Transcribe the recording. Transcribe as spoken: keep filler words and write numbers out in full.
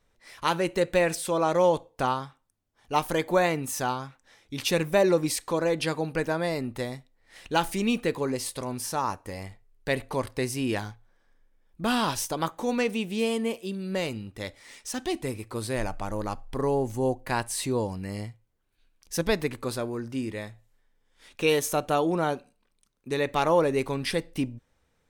Avete perso la rotta? La frequenza? Il cervello vi scorreggia completamente? La finite con le stronzate? Per cortesia. Basta, ma come vi viene in mente? Sapete che cos'è la parola provocazione? Sapete che cosa vuol dire? Che è stata una delle parole, dei concetti